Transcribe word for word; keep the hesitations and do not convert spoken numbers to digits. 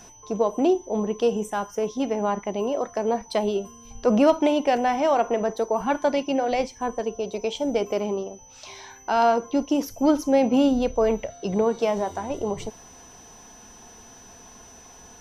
कि वो अपनी उम्र के हिसाब से ही व्यवहार करेंगे और करना चाहिए। तो गिव अप नहीं करना है और अपने बच्चों को हर तरह की नॉलेज, हर तरह की एजुकेशन देते रहनी है, आ, क्योंकि स्कूल्स में भी ये पॉइंट इग्नोर किया जाता है इमोशन